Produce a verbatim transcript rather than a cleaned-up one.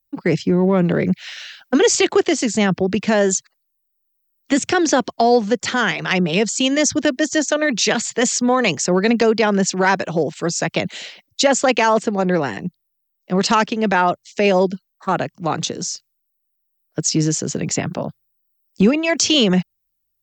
hungry, if you were wondering. I'm going to stick with this example because this comes up all the time. I may have seen this with a business owner just this morning. So we're going to go down this rabbit hole for a second, just like Alice in Wonderland. And we're talking about failed product launches. Let's use this as an example. You and your team